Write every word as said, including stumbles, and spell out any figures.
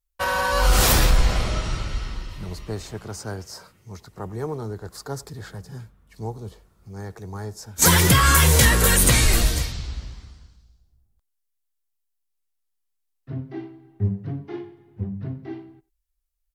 Ну, спящая красавица. Может, и проблему надо, как в сказке, решать, а? Чмокнуть, она и оклемается.